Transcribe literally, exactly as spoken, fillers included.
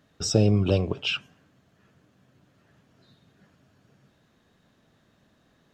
the same language.